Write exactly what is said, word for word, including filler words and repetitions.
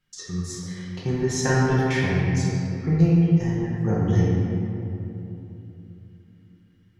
distance came the sound of trains ringing and rumbling.